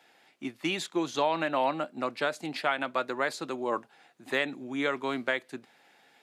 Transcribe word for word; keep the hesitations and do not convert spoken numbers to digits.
If this goes on and on, not just in China, but the rest of the world, then we are going back to